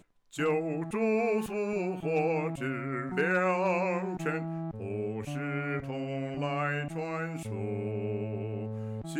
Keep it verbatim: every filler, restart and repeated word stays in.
救主复活之良辰，不时同来传述，信